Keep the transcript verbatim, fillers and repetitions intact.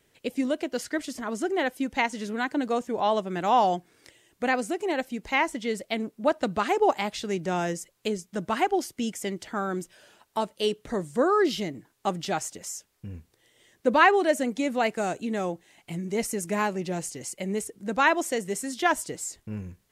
if you look at the scriptures, and I was looking at a few passages, we're not going to go through all of them at all, but I was looking at a few passages, and what the Bible actually does is the Bible speaks in terms of a perversion of justice. Mm. The Bible doesn't give like a, you know, and this is godly justice. And this, the Bible says this is justice. Mm.